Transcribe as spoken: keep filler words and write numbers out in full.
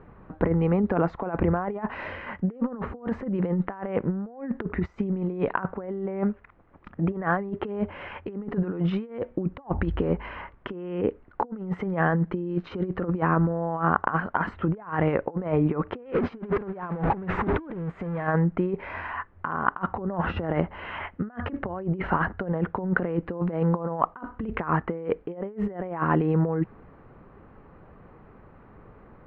apprendimento alla scuola primaria devono forse diventare molto più simili a quelle dinamiche e metodologie utopiche che come insegnanti ci ritroviamo a, a, a studiare, o meglio, che ci ritroviamo come futuri insegnanti a, a conoscere, ma che poi di fatto nel concreto vengono applicate e rese reali molto